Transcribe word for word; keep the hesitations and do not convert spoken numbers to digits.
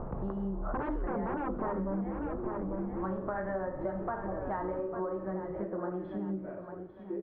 वहीं पर जनपद मुख्यालय गौरीगंज स्थित मनीषी